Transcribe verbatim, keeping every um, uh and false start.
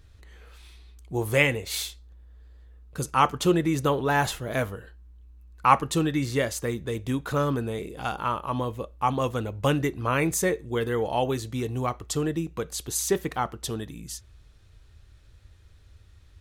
will vanish, because opportunities don't last forever. Opportunities, yes, they they do come, and they uh, I'm of I'm of an abundant mindset where there will always be a new opportunity, but specific opportunities